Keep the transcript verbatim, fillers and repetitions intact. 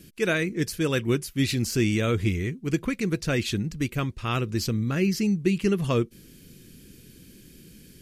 G'day, it's Phil Edwards, Vision C E O here, with a quick invitation to become part of this amazing beacon of hope